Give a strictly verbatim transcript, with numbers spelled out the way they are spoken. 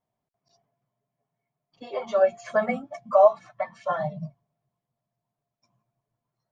He enjoyed swimming, golf and flying.